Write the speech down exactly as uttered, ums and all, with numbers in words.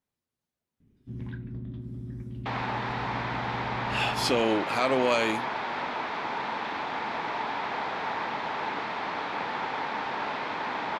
So how do I...